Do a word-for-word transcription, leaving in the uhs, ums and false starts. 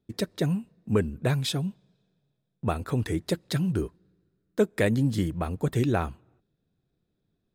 chắc chắn mình đang sống. Bạn không thể chắc chắn được tất cả những gì bạn có thể làm.